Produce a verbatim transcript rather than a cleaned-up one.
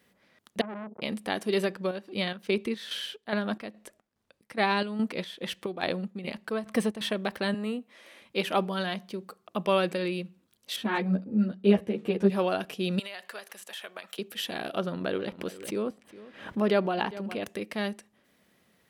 De tehát, hogy ezekből ilyen fétis elemeket kreálunk, és, és próbáljunk minél következetesebbek lenni, és abban látjuk a baloldali ság értékét, hogyha valaki minél következetesebben képvisel azon belül egy pozíciót, vagy abban látunk értéket,